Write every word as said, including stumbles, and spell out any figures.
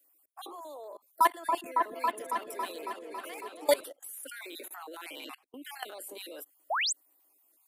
Oh, by the way, you want to talk to me? Like, sorry for lying. None of us knew.